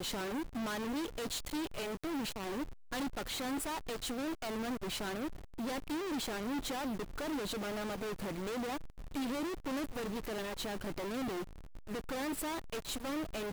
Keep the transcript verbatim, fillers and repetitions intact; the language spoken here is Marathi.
विषाणू, मानवी एच थ्री एन टू विषाणू आणि पक्ष्यांचा एच वन एन वन विषाणू या तीन विषाणूंच्या डुक्कर यजमानामध्ये घडलेल्या तिहेरी पुनर्वर्गीकरणाच्या घटनेने डुकरांचा एच वन एन